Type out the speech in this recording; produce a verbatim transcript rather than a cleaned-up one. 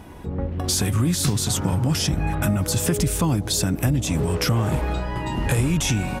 Save resources while washing and up to fifty-five percent energy while drying. A E G